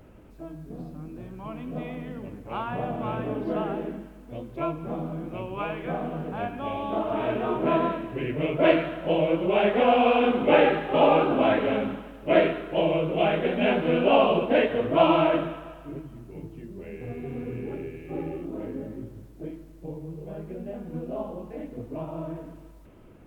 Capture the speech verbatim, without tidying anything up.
Sunday morning, dear, I am by your side. We'll jump to the wagon and all right on. We will wait for the wagon, wait for the wagon, wait for the wagon, and we'll all take a ride. Won't you wait, wait, wait for the wagon, and we'll all take a ride.